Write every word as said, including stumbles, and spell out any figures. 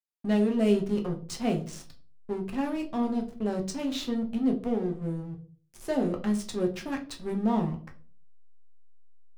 No lady of taste will carry on a flirtation in a ballroom so as to attract remark.